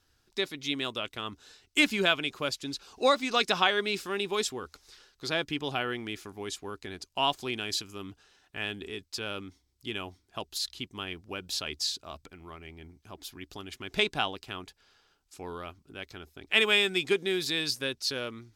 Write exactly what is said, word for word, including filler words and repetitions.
diff at gmail dot com if you have any questions, or if you'd like to hire me for any voice work, because I have people hiring me for voice work, and it's awfully nice of them, and it, um, you know, helps keep my websites up and running and helps replenish my PayPal account for uh, that kind of thing. Anyway, and the good news is that um,